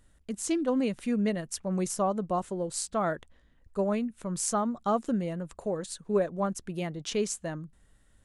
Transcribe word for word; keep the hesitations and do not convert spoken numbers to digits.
It seemed only a few minutes when we saw the buffalo start, going from some of the men, of course, who at once began to chase them.